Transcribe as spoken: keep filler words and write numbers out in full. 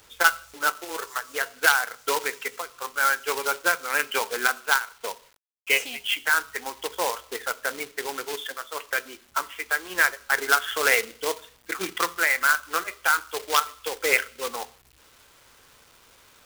una forma di azzardo, perché poi il problema del gioco d'azzardo non è il gioco, è l'azzardo, che sì. è eccitante, molto forte, esattamente come fosse una sorta di anfetamina a rilascio lento, per cui il problema non è tanto quanto perdono,